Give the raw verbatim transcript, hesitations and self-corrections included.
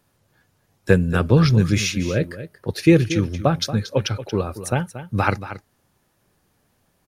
"Ten nabożny wysiłek potwierdził w bacznych oczach kulawca wart